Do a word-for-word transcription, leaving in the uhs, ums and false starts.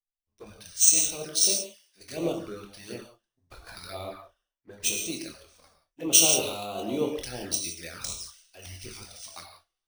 יותר שיח על הנושא, וגם הרבה יותר בקרה ממשלתית על התופעה. למשל, הניו יורק טיימס דיווח על היקף התופעה